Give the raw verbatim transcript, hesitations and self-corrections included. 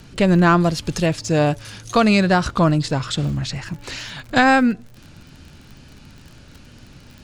Bekende naam wat het betreft uh, Koninginnedag, Koningsdag, zullen we maar zeggen. Um,